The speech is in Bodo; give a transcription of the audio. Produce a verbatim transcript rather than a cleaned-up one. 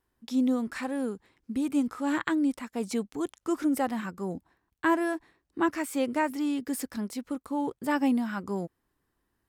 गिनो ओंखारो, बे देंखोआ आंनि थाखाय जोबोद गोख्रों जानो हागौ आरो माखासे गाज्रि गोसोखांथिफोरखौ जागायनो हागौ।